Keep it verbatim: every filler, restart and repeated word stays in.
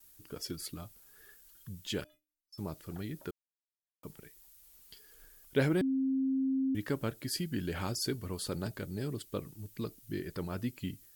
का सिलसिला जारी। समाप्त फरमाइए खबरें। रहबरे अमेरिका पर किसी भी लिहाज से भरोसा न करने और उस पर मुतलक बेएतमादी की